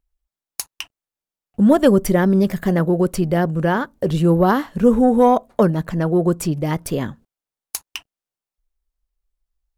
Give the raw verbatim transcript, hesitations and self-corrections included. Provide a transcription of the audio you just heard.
Ũmũthĩ gũtiramenyeka kana gũgũtinda mbura, riũa, rũhuho ona kana gũgũtinda atĩa.